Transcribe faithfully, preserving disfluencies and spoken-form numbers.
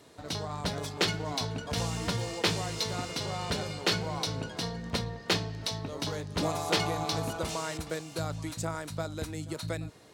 Not a problem, no problem. I'm on for a price, not a problem, no problem. The red Once again, Mister Mindbender, three-time felony offender.